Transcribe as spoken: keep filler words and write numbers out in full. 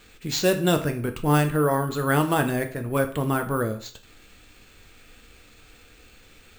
She said nothing, but twined her arms around my neck and wept on my breast.